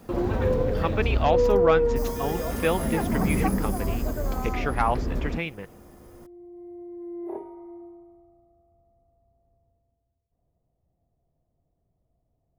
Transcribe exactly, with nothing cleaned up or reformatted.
The company also runs its own film distribution company, Picture House Entertainment.